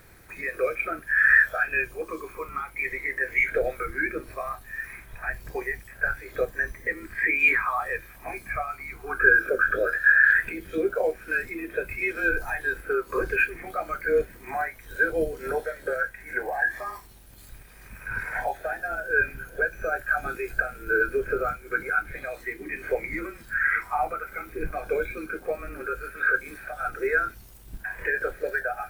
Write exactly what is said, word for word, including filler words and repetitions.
hier in Deutschland eine Gruppe gefunden hat, die sich intensiv darum bemüht, und zwar ein Projekt, das sich dort nennt M C H F, Mike Charlie Hotel Foxtrot. Geht zurück auf eine Initiative eines äh, britischen Funkamateurs, Mike Zero November Kilo Alpha. Auf seiner äh, Website kann man sich dann äh, sozusagen über die Anfänge auch sehr gut informieren. Aber das Ganze ist nach Deutschland gekommen und das ist ein Verdienst von Andreas, Delta Florida acht.